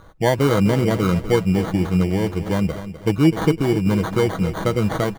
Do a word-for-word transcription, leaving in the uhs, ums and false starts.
While there are many other important issues in the world's agenda, the Greek Cypriot administration of southern Cyprus